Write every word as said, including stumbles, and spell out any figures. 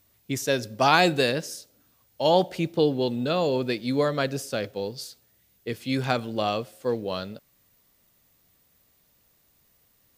He says, by this, all people will know that you are my disciples if you have love for one